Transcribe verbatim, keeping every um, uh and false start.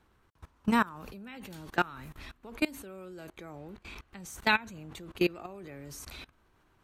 Now, imagine a guy walking through the door and starting to give orders